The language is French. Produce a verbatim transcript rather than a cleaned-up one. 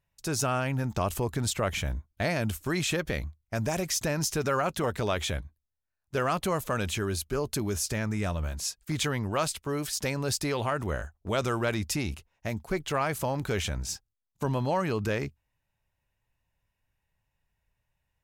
design and thoughtful construction, and free shipping, and that extends to their outdoor collection. Their outdoor furniture is built to withstand the elements, featuring rust-proof stainless steel hardware, weather-ready teak, and quick-dry foam cushions. For Memorial Day,